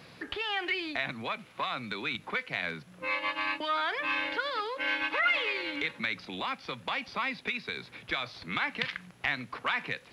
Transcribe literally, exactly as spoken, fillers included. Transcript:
Candy. And what fun to eat Quick has. One, two, three. It makes lots of bite-sized pieces. Just smack it and crack it.